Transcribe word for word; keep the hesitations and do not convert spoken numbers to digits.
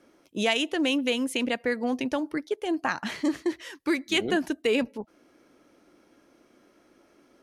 E aí também vem sempre a pergunta, então por que tentar? Por que uhum. tanto tempo?